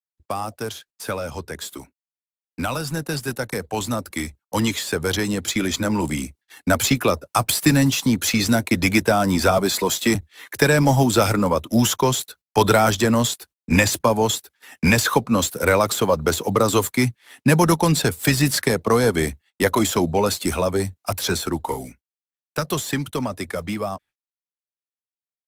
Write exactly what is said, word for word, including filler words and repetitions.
páteř celého textu. Naleznete zde také poznatky, o nichž se veřejně příliš nemluví, například abstinenční příznaky digitální závislosti, které mohou zahrnovat úzkost, podrážděnost, nespavost, neschopnost relaxovat bez obrazovky nebo dokonce fyzické projevy, jako jsou bolesti hlavy a třes rukou. Tato symptomatika bývá